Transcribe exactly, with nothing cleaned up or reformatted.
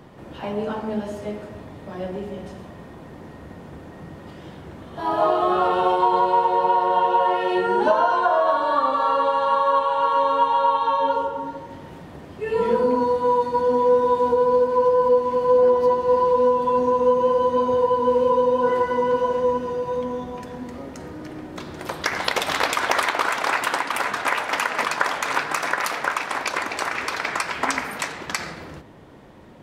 Highly unrealistic, wildly fanciful.